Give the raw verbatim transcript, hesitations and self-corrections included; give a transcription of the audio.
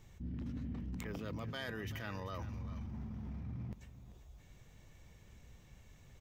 because uh, my battery's kind of low.